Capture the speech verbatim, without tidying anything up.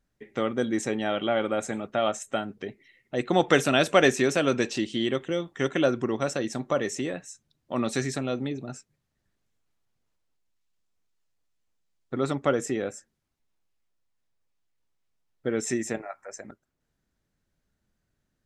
director, del diseñador, la verdad se nota bastante. Hay como personajes parecidos a los de Chihiro, creo, creo que las brujas ahí son parecidas, o no sé si son las mismas, solo son parecidas, pero sí se nota, se nota.